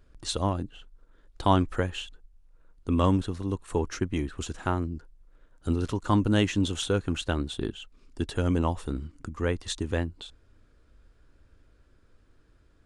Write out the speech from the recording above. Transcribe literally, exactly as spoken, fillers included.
Besides, time pressed, the moment of the looked-for tribute was at hand, and little combinations of circumstances determine often the greatest events.